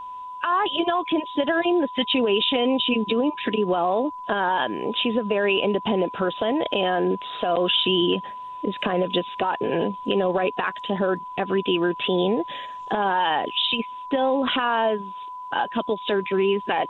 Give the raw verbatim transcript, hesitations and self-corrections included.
Uh, you know, considering the situation, she's doing pretty well. Um, she's a very independent person, and so she has kind of just gotten, you know, right back to her everyday routine. Uh, she still has a couple surgeries that